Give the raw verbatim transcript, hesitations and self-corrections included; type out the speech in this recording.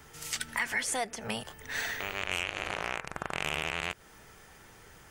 ever said to me.